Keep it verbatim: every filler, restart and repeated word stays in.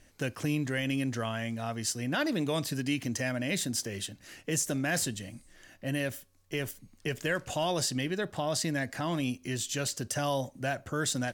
the clean draining and drying, obviously, not even going through the decontamination station. It's the messaging. And if if if their policy, maybe their policy in that county is just to tell that person, that